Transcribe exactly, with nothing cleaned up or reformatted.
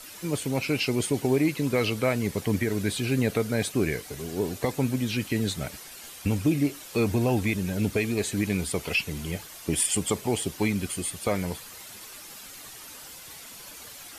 Помимо сумасшедшего высокого рейтинга, ожиданий, потом первые достижения – это одна история. Как он будет жить, я не знаю. Но были, была уверенность, ну, появилась уверенность в завтрашнем дне. То есть соцопросы по индексу социального